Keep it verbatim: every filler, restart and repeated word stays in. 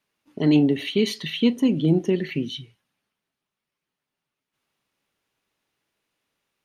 En yn de fierste fjirte gjin telefyzje.